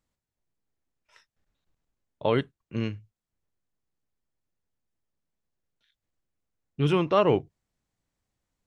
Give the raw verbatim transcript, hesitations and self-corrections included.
어, 일- 음. 요즘은 따로.